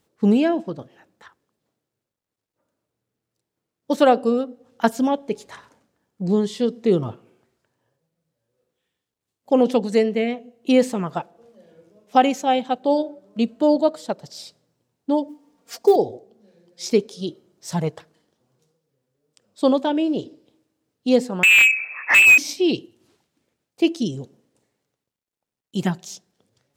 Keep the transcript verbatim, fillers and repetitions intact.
踏み合うほどになった。おそらく集まってきた群衆っていうのは、この直前でイエス様がファリサイ派と律法学者たちの不幸を指摘された。そのためにイエス様は激しい敵意を抱き、